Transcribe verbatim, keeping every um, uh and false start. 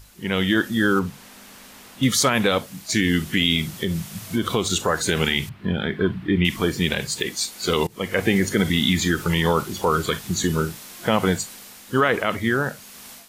You know, you're you're you've signed up to be in the closest proximity, you know, any place in the United States. So, like, I think it's going to be easier for New York as far as like consumer confidence. You're right. Out here,